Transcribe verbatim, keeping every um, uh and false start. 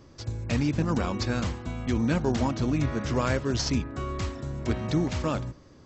And even around town, you'll never want to leave the driver's seat. With dual front